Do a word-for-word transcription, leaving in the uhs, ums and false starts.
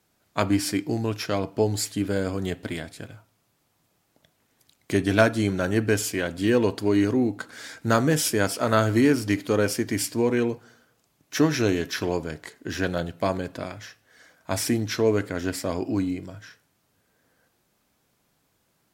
aby si umlčal pomstivého nepriateľa. Keď hľadím na nebesia, dielo tvojich rúk, na mesiac a na hviezdy, ktoré si ty stvoril, čože je človek, že naň pamätáš, a syn človeka, že sa ho ujímaš?